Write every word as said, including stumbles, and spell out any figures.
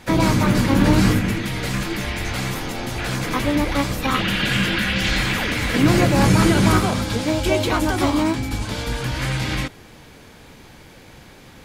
あらあかんかも。危なかった。今のではたのが気づいていたのかな。